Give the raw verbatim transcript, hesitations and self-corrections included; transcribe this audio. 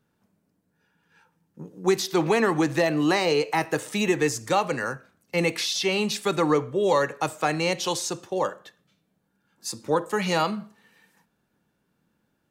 which the winner would then lay at the feet of his governor in exchange for the reward of financial support. Support for him